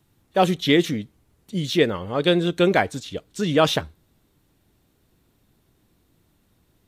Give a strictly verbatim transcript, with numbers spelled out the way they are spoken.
要去截取意见啊，然后跟就是更改自己啊，自己要想。